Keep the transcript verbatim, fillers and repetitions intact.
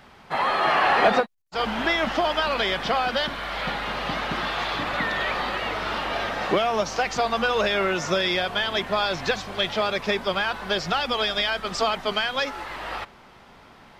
That's a, a mere formality, a try then. Well, the stacks on the mill here as the uh, Manly players desperately try to keep them out. There's nobody on the open side for Manly.